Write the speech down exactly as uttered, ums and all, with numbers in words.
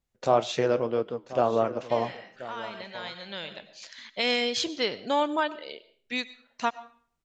tarz şeyler oluyordu pilavlarda falan. Evet, aynen aynen öyle. Ee, şimdi normal e, büyük